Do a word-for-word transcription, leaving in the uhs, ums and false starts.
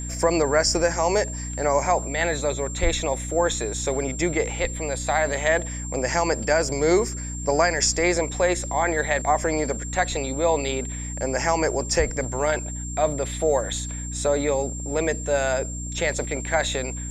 from the rest of the helmet, and it'll help manage those rotational forces. So when you do get hit from the side of the head, when the helmet does move, the liner stays in place on your head, offering you the protection you will need, and the helmet will take the brunt of the force. So you'll limit the chance of concussion